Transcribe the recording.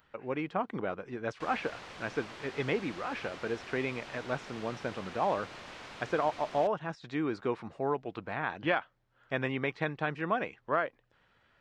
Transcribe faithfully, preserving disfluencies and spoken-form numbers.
What are you talking about? That, that's Russia. And I said, it, it may be Russia, but it's trading at less than one cent on the dollar. I said, all, all it has to do is go from horrible to bad. Yeah. And then you make ten times your money. Right.